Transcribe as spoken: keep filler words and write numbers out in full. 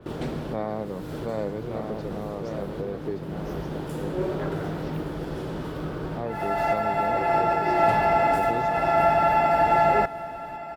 Claro, claro, es una persona bastante fitness. Ay, pues está muy bien.